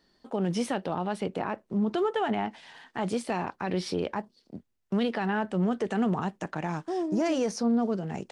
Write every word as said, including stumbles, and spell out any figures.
この時差と合わせて、あ、もともとはね、あ、時差あるし、あ、無理かなと思ってたのもあったから、うん、いやいや、そんなことないと。